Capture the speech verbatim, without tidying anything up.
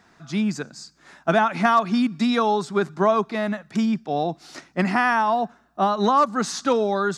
Jesus, about how He deals with broken people and how uh, love restores